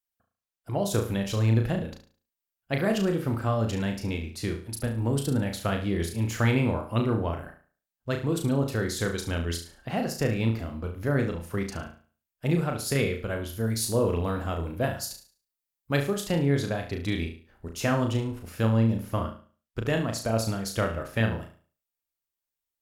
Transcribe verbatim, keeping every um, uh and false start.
I'm also financially independent. I graduated from college in nineteen eighty-two and spent most of the next five years in training or underwater. Like most military service members, I had a steady income but very little free time. I knew how to save, but I was very slow to learn how to invest. My first ten years of active duty were challenging, fulfilling, and fun, but then my spouse and I started our family.